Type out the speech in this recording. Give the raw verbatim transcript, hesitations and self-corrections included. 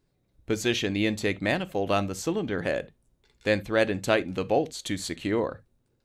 Position the intake manifold on the cylinder head, then thread and tighten the bolts to secure.